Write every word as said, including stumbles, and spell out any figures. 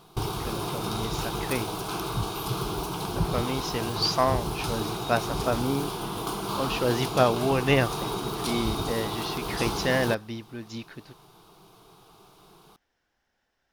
que la famille est sacrée. La famille c'est le sang, on ne choisit pas sa famille, on ne choisit pas où on est en fait. Et puis euh, je suis chrétien, la Bible dit que tout